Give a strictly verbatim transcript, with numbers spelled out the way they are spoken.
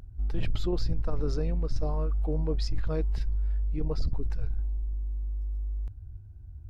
Três pessoas sentadas em uma sala com uma bicicleta e uma scooter.